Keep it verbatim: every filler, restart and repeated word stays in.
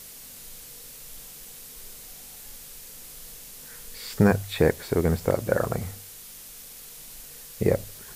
Snap check, so we're going to start barreling. Yep,